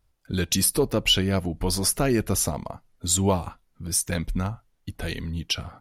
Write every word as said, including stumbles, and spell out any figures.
Lecz istota przejawu pozostaje ta sama, zła, występna i tajemnicza.